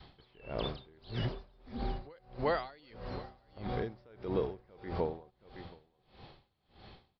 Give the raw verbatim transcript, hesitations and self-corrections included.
Where, where are you? Where are you? I'm inside the little cubby hole.